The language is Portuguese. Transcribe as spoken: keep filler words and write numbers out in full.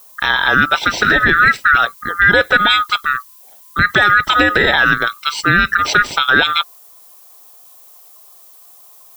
Aí você se revista diretamente no internet da ideia, tá certo? Você fala, né?